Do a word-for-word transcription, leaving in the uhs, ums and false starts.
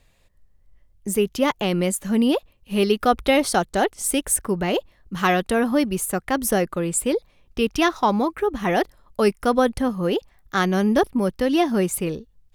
যেতিয়া M S ধোনীয়ে helicopter শ্বটত six কোবাই ভাৰতৰ হৈ বিশ্বকাপ জয় কৰিছিল তেতিয়া সমগ্ৰ ভাৰত ঐক্যবদ্ধ হৈ আনন্দত মতলীয়া হৈছিল।